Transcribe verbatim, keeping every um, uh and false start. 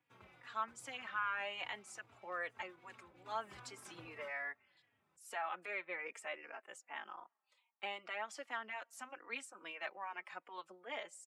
come say hi and support. I would love to see you there. So I'm very, very excited about this panel. And I also found out somewhat recently that we're on a couple of lists